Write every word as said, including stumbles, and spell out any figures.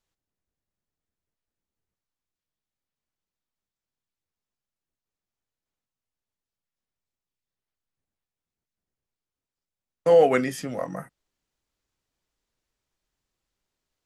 No, buenísimo, ama.